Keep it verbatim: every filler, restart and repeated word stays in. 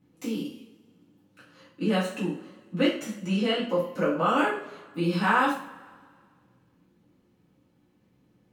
The we have to, with the help of Praman, we have